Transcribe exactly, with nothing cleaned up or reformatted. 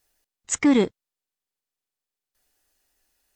作る